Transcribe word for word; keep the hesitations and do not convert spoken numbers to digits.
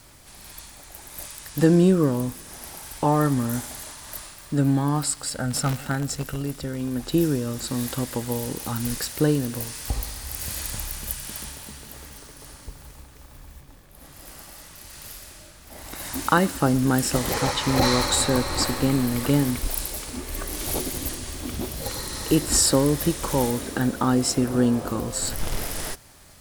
The mural, armor, the masks and some fancy glittering materials on top of all unexplainable. I find myself touching the rock surface again and again. Its salty cold and icy wrinkles.